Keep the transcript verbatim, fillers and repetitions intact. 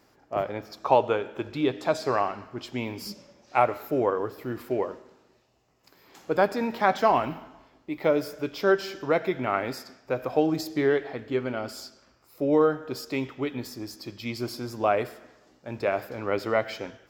Uh, and it's called the, the diatessaron, which means out of four or through four. But that didn't catch on because the church recognized that the Holy Spirit had given us four distinct witnesses to Jesus' life and death and resurrection.